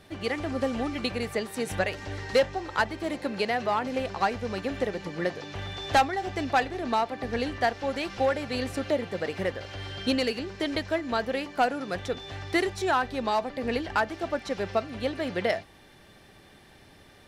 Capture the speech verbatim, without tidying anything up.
இரண்டு முதல் மூன்று டிகிரி செல்சியஸ் வரை வெப்பம் அதிகரிக்கும் என வானிலை ஆய்வு மையம் தெரிவித்துள்ளது. தமிழகத்தின் பல்வேறு மாவட்டங்களில் தற்போதே கோடை வெயில் சுட்டெரித்து வருகிறது. இந்நிலையில் திண்டுக்கல், மதுரை, கரூர் மற்றும் திருச்சி ஆகிய மாவட்டங்களில் அதிகபட்ச வெப்பம் இயல்பை விட